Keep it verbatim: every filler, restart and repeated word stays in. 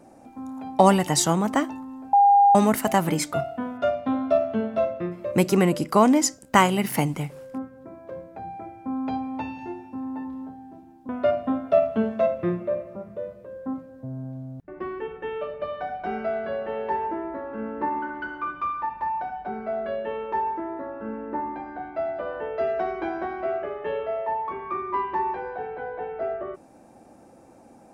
Όλα τα σώματα όμορφα τα βρίσκω. Με κείμενο και εικόνες Tyler Fender.